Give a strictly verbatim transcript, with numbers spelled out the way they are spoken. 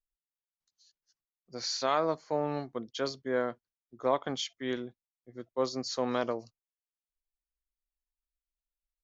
The xylophone would just be a glockenspiel if it wasn't so metal.